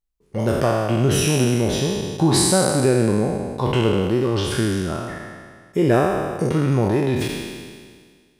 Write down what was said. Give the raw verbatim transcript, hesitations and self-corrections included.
On n'a pas de notion de dimension qu'au simple dernier moment, quand on va demander d'enregistrer les images. Et là, on peut lui demander de